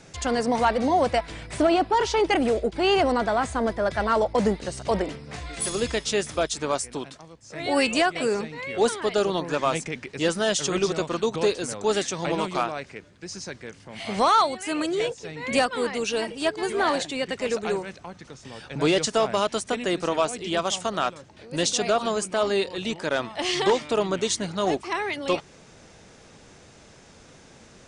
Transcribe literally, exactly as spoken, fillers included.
що не змогла відмовити. Своє перше інтерв'ю у Києві вона дала саме телеканалу один плюс один. Це велика честь бачити вас тут. Ой, дякую. Ось подарунок для вас. Я знаю, що ви любите продукти з козячого молока. Вау, це мені? Дякую дуже. Як ви знали, що я таке люблю? Бо я читав багато статей про вас, і я ваш фанат. Нещодавно ви стали лікарем, доктором медичних наук.